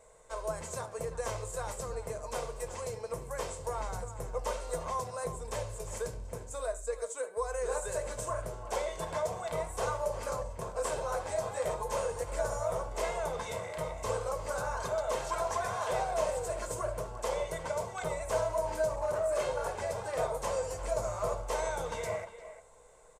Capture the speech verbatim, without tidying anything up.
Like chopping you down the side, turning your American dream into French fries. I'm breaking your arm, legs, and hips and shit. So let's take a trip. What is let's it? Let's take a trip. Where you going? I won't know until I get there. But will you come? I'm down, yeah. Will I ride? Uh, will I ride? Yeah. Let's take a trip. Where you going? I won't know until I get there. But will you come? I'm down, yeah.